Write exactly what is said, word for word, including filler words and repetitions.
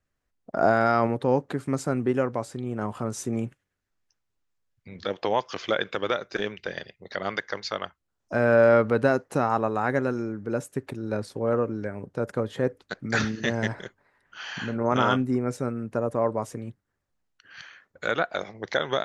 آه متوقف مثلا بيلي أربع سنين أو خمس سنين. انت متوقف؟ لا، انت بدأت امتى يعني؟ كان عندك كام سنة؟ آه بدأت على العجلة البلاستيك الصغيرة اللي تلات كاوتشات من آه من وأنا اه. عندي مثلا تلاتة أو أربع سنين. آه، لا انا بتكلم بقى